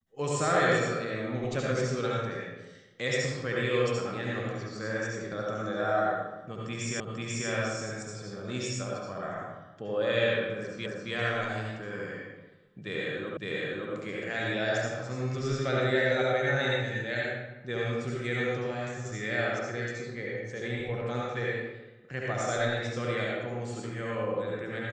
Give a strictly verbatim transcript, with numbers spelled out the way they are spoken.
O sabes, eh, muchas veces durante estos periodos también lo que sucede es que tratan de dar noticias sensacionalistas para poder desviar a la gente de, de lo que en realidad está pasando. Entonces valdría la pena entender de dónde surgieron todas estas ideas. ¿Crees tú que sería importante repasar en la historia cómo surgió el primer